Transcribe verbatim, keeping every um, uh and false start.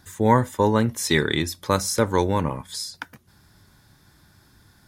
Four full-length series plus several one-offs.